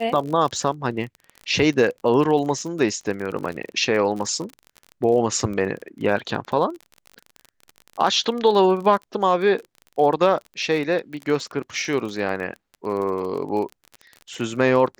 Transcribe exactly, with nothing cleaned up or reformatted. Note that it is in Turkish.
ne yapsam hani şey de ağır olmasını da istemiyorum, hani şey olmasın, boğmasın beni yerken falan. Açtım dolabı, bir baktım abi orada şeyle bir göz kırpışıyoruz yani. Ee, bu süzme yoğurt